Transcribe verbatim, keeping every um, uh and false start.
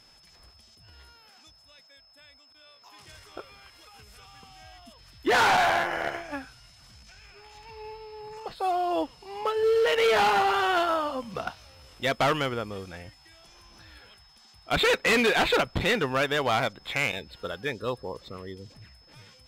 Yeah! Muscle Millennium! Yep, I remember that move name. I should end it. I should have pinned him right there while I had the chance, but I didn't go for it for some reason.